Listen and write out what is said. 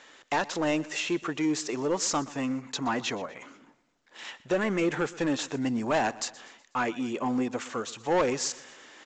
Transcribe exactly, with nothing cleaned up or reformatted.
At length she produced a little something to my joy. Then I made her finish the minuet, that is only the first voice,